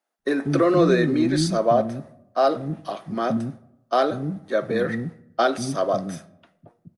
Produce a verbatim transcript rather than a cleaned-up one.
El trono de Mir Sabah al-Ahmad al-Jaber al-Sabah.